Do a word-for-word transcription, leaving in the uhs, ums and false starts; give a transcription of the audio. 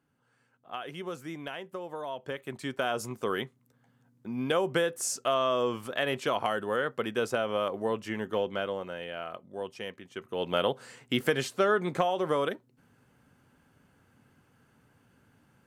Uh, he was the ninth overall pick in two thousand three. No bits of N H L hardware, but he does have a World Junior gold medal and a uh, World Championship gold medal. He finished third in Calder voting.